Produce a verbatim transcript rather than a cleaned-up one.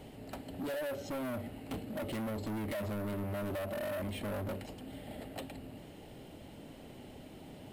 Yeah, so, okay, most of you guys already know that, I'm sure, but